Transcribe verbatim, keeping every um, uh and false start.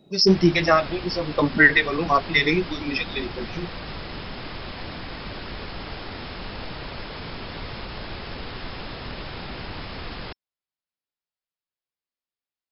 Listen ठीक है, जहाँ पे सब कंफर्टेबल हो वहाँ पे ले लेंगे, कोई मुझे नहीं पड़ेगी।